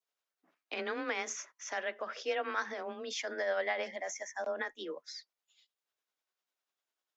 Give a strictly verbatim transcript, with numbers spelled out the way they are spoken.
En un mes se recogieron más de un millón de dólares gracias a donativos.